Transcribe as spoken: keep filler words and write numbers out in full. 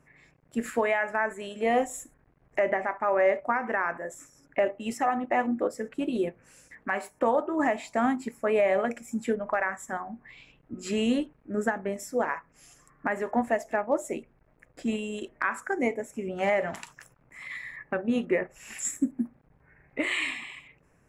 que foi as vasilhas é, da Tupperware quadradas. É, isso ela me perguntou se eu queria. Mas todo o restante foi ela que sentiu no coração de nos abençoar. Mas eu confesso pra você que as canetas que vieram, amiga,